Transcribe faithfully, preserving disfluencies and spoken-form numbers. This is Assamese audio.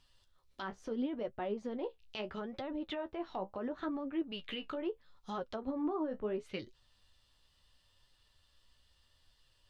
পাচলিৰ বেপাৰীজনে এঘণ্টাৰ ভিতৰতে সকলো সামগ্ৰী বিক্ৰী কৰি হতভম্ব হৈ পৰিছিল।